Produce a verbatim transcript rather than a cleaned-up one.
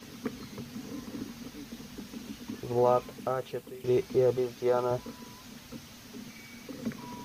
Влад А четыре и обезьяна.